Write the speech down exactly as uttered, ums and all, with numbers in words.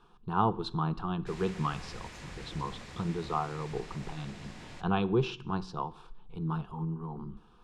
Now it was my time to rid myself of this most undesirable companion, and I wished myself in my own room.